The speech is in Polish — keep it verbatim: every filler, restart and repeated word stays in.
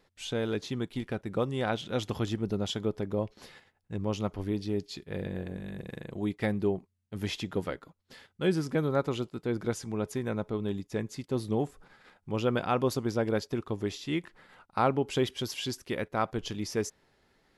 przelecimy kilka tygodni, aż, aż dochodzimy do naszego tego, można powiedzieć, weekendu wyścigowego. No i ze względu na to, że to, to jest gra symulacyjna na pełnej licencji, to znów możemy albo sobie zagrać tylko wyścig, albo przejść przez wszystkie etapy, czyli sesje